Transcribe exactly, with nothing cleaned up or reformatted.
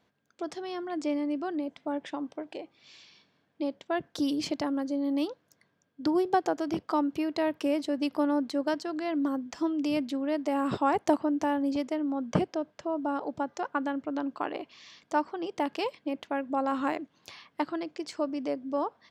প্রথমেই আমরা জেনে নিব নেটওয়ার্ক সম্পর্কে। নেটওয়ার্ক কি সেটা আমরা জেনে নেই। দুই বা ততোধিক কম্পিউটারকে যদি কোনো যোগাযোগের মাধ্যম দিয়ে জুড়ে দেওয়া হয় তখন তারা নিজেদের মধ্যে তথ্য বা উপাত্ত আদান প্রদান করে, তখনই তাকে নেটওয়ার্ক বলা হয়। এখন একটি ছবি দেখব।